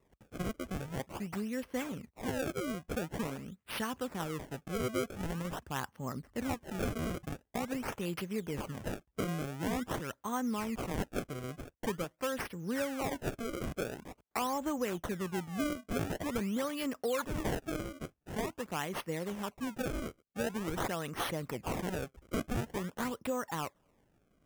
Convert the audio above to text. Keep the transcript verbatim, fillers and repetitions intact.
To do your thing. Shopify is the biggest commerce platform that helps you at every stage of your business. From the launch your online shop to the first real life, all the way to the debut of a million orders. Shopify is there to help you do it. Whether you're selling scented soap, an outdoor outfit,